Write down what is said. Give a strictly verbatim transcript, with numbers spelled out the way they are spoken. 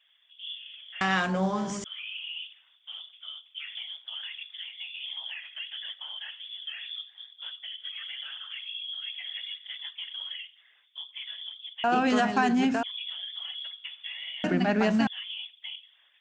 À, no, s- y Hoy con la el Fanny, diputado el primer viernes